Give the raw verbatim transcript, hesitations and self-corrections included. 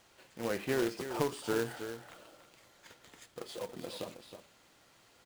Anyway, here is the poster. Let's open this up.